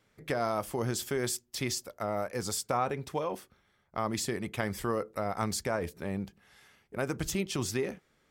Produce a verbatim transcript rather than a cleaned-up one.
Uh, for his first test uh, as a starting twelve, um, he certainly came through it uh, unscathed, and you know the potential's there.